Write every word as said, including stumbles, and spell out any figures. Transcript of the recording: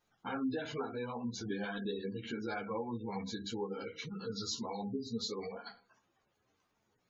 I'm definitely open to the idea because I've always wanted to work as a small business owner.